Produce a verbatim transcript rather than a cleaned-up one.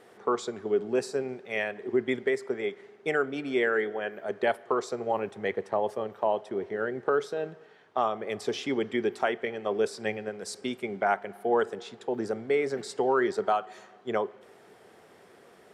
person who would listen, and it would be basically the intermediary when a deaf person wanted to make a telephone call to a hearing person. Um, and so she would do the typing and the listening and then the speaking back and forth. And she told these amazing stories about, you know,